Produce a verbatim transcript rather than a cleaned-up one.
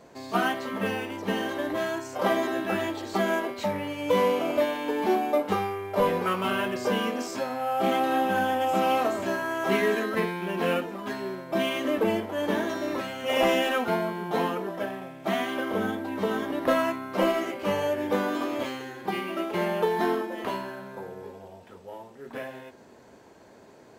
Watching birdies build a nest in the branches of a tree. In my mind I see the sun, hear the rippling of the rill, hear the rippling of the rill, and I wonder, wander back, and I wonder, wander back to the cabin on the hill, to the cabin on the hill, I want to wander back.